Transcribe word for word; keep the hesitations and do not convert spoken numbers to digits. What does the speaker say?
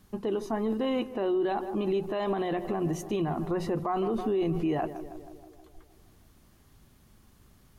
Durante los años de dictadura milita de manera clandestina, reservando su identidad.